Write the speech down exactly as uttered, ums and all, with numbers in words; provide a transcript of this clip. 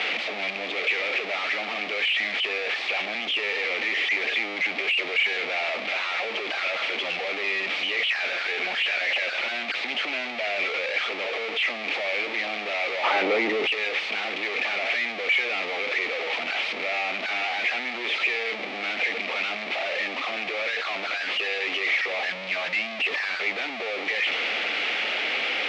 مذاکرات برجام هم داشتیم که زمانی که اراده سیاسی وجود داشته باشه و به هر حال دو طرف به دنبال یک هدف مشترک هستن میتونن در اختلافاتشون فارغ بیان و راه حلایی رو که نزد طرفین باشه در واقع پیدا بکنن و از همین روز که من فکر میکنم امکان داره کاملا که یک راه میانه‌ای که تقریبا بازگشت